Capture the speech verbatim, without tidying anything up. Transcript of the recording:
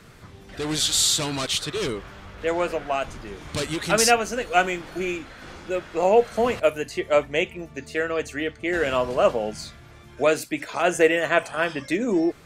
There was just so much to do. There was a lot to do. But you can. I mean, that was the thing. I mean, we the, the whole point of the of making the Tyrannoids reappear in all the levels was because they didn't have time to do